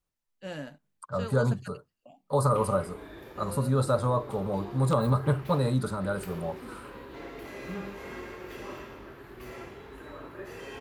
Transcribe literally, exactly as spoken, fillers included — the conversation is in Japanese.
ええ。あの、それ大阪ピラミッド。ですか？大阪で大阪です。あの、卒業した小学校も、もちろん今もね、いい年なんであれですけども、